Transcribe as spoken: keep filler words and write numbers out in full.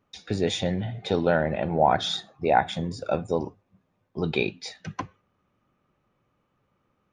position to learn and watch the actions of the legate.